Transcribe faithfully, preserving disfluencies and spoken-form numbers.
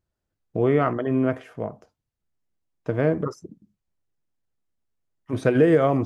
وعمالين نناقش في بعض. انت فاهم؟ بس مسليه، اه